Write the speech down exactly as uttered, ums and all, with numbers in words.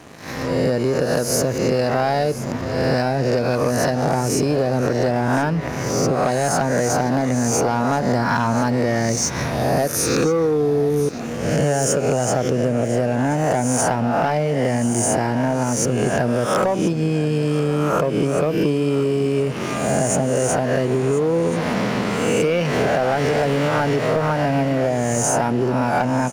Jadi tetap safety ride ya, jaga konsentrasi dalam perjalanan supaya sampai sana dengan selamat dan aman guys. Let's go. Ya, setelah satu jam perjalanan kami sampai dan di sana langsung kita buat kopi, kopi, kopi. Kita santai-santai dulu. Oke, kita lanjut lagi nih mandi pemandangannya guys sambil makan.